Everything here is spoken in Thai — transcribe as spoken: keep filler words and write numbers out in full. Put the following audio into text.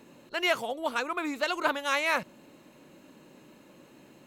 แล้วเนี่ยของกูหายกูต้องไปพรีเซนต์แล้วกูทำยังไงอะ